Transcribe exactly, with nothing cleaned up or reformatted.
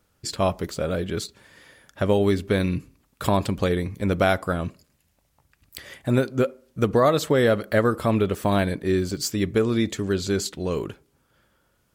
These topics that I just have always been contemplating in the background. And the, the, the broadest way I've ever come to define it is it's the ability to resist load.